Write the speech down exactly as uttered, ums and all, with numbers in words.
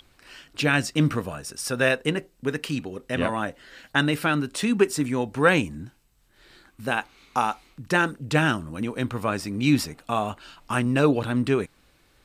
jazz improvisers. So they're in a, with a keyboard, M R I, yep. and they found the two bits of your brain that are damped down when you're improvising music are, I know what I'm doing.